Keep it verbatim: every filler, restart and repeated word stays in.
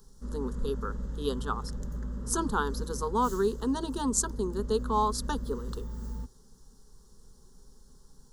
thing with paper, he and Joss. Sometimes it is a lottery, and then again something that they call speculating.